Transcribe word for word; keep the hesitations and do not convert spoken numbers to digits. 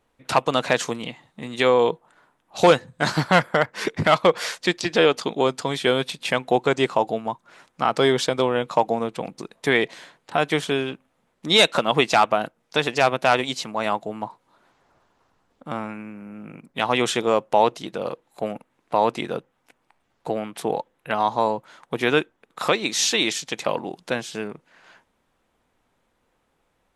他不能开除你，你就混，然后就这这有同我同学们去全国各地考公吗？哪都有山东人考公的种子。对，他就是你也可能会加班，但是加班大家就一起磨洋工嘛。嗯，然后又是个保底的工保底的工作，然后我觉得可以试一试这条路，但是